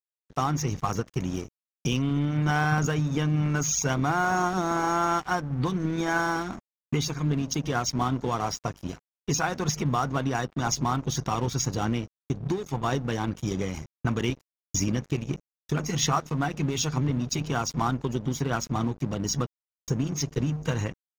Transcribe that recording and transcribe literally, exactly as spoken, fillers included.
शैतान से हिफाजत के लिए। इन्ना ज़य्यना समाअ दुनिया, बेशक हमने नीचे के आसमान को आरास्ता किया। इस आयत और इसके बाद वाली आयत में आसमान को सितारों से सजाने के दो फवाइद बयान किए गए हैं। नंबर एक, जीनत के लिए। चुनांचे इरशाद फरमाया कि बेशक हमने नीचे के आसमान को, जो दूसरे आसमानों की बनिस्बत ज़मीन से करीब तर है,